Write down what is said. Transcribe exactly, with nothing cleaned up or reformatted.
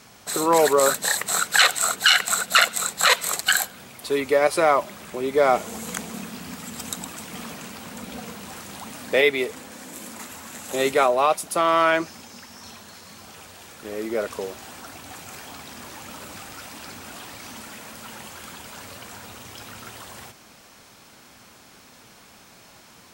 and roll, bro. Till you gas out. What you got? Baby it. Yeah, you got lots of time. Yeah, you got it cool.